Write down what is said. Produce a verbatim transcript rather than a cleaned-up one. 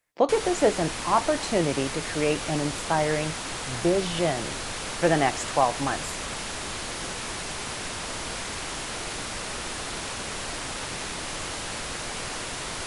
Look at this as an opportunity to create an inspiring vision for the next twelve months.